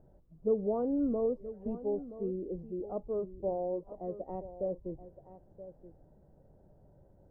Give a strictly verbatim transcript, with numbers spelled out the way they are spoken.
The one most people see is the upper falls as access is